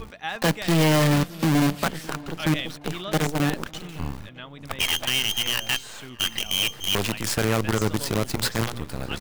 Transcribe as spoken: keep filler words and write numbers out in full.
Tak je padesát procent úspěšnosti. Důležitý seriál bude ve vysílacím schématu televize.